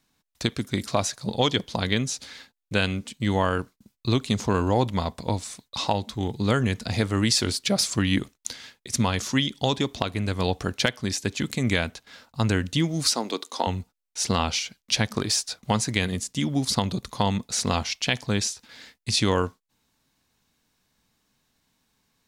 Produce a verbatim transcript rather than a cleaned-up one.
typically classical audio plugins, then you are looking for a roadmap of how to learn it, I have a resource just for you. It's my free audio plugin developer checklist that you can get under d wolf sound dot com slash checklist. Once again, it's d wolf sound dot com slash checklist. It's your